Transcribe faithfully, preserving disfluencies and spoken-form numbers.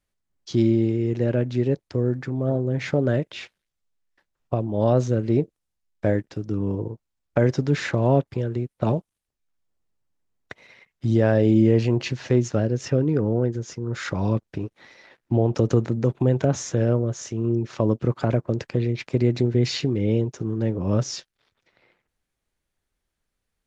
que ele era diretor de uma lanchonete famosa ali, perto do, perto do shopping ali e tal. E aí a gente fez várias reuniões assim no shopping, montou toda a documentação assim, falou pro cara quanto que a gente queria de investimento no negócio.